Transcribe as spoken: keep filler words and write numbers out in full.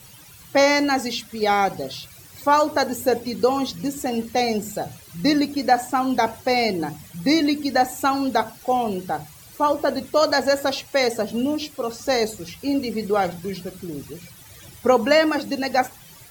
penas expiadas, falta de certidões de sentença, de liquidação da pena, de liquidação da conta, falta de todas essas peças nos processos individuais dos reclusos, problemas de, nega